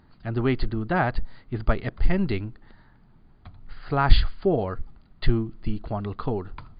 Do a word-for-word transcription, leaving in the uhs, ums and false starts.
And the way to do that is by appending flash four to the Quandl code.